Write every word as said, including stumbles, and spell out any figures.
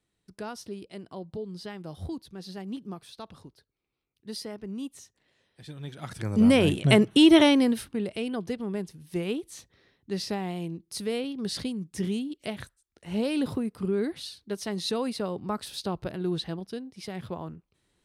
Gasly en Albon zijn wel goed, maar ze zijn niet Max Verstappen goed. Dus ze hebben niet... Er zit nog niks achter inderdaad. Nee, nee, en iedereen in de Formule één op dit moment weet... Er zijn twee, misschien drie echt hele goede coureurs. Dat zijn sowieso Max Verstappen en Lewis Hamilton. Die zijn gewoon